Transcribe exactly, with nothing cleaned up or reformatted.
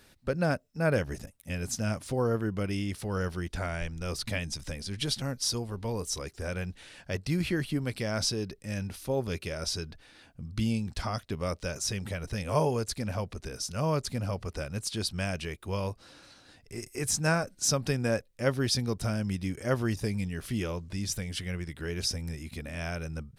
but not not everything. And it's not for everybody, for every time, those kinds of things. There just aren't silver bullets like that. And I do hear humic acid and fulvic acid being talked about that same kind of thing. Oh, it's going to help with this. No, it's going to help with that. And it's just magic. Well, it's not something that every single time you do everything in your field, these things are going to be the greatest thing that you can add and the